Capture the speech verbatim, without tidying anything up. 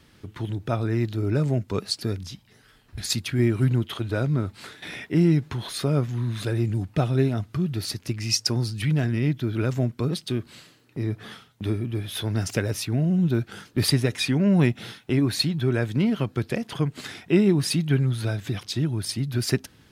pour nous parler de l'avant-poste à Die, situé rue Notre-Dame. Et pour ça, vous allez nous parler un peu de cette existence d'une année de l'avant-poste, et de, de son installation, de, de ses actions et, et aussi de l'avenir peut-être, et aussi de nous avertir aussi de cette